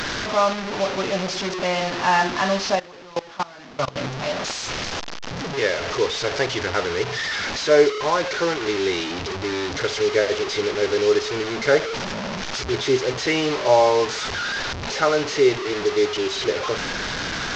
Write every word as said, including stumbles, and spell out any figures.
from, what, what your history's been, um, and also what your current role entails. Yeah, of course. So thank you for having me. So I currently lead the customer engagement team at Novo Nordisk in the U K, which is a team of talented individuals split across